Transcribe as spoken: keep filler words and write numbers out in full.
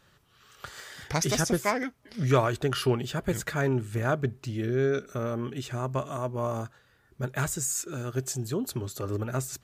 Passt das ich zur jetzt, Frage? Ja, ich denke schon. Ich habe jetzt ja. keinen Werbedeal. Ähm, ich habe aber mein erstes äh, Rezensionsmuster, also mein erstes